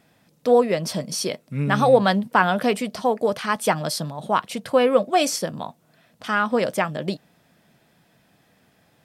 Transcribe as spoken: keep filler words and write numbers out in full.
多元呈现、嗯、然后我们反而可以去透过他讲了什么话去推论为什么他会有这样的力。